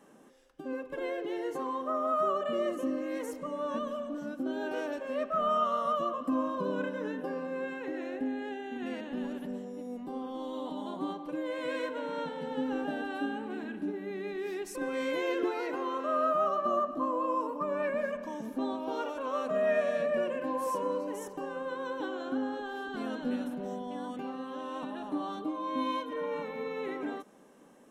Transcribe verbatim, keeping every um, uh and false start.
Ne prenez-en vos désespoirs, ne vêtez pas vos cordelets, mais pour vous montrer vertu, soyez loués en vos pouvoirs, conforterez de nos espoirs, bien bref mon âme.